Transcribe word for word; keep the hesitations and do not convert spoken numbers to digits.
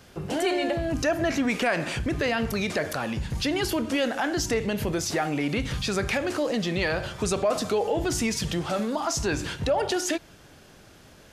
Mm, definitely we can. Meet the young Gita Kali. Genius would be an understatement for this young lady. She's a chemical engineer who's about to go overseas to do her master's. Don't just take